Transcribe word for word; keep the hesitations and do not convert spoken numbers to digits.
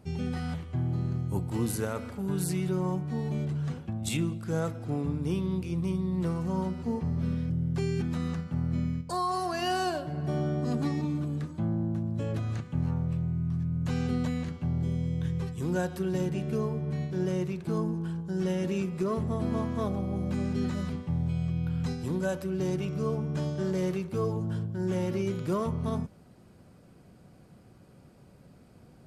Okuza kuziro juka kuninginino. Oh yeah. Mm-hmm. You got to let it go, let it go, let it go. You got to let it go, let it go, let it go.